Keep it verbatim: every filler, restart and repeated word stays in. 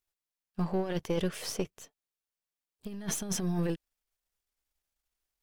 Och håret är rufsigt. Det är nästan som hon vill